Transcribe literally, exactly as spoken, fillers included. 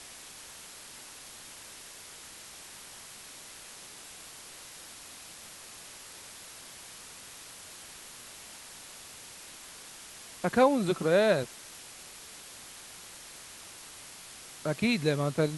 اكون ذكريات. اكيد، لما انت